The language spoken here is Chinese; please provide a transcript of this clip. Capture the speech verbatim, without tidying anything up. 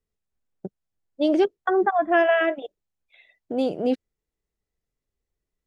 你就帮到他啦，你你你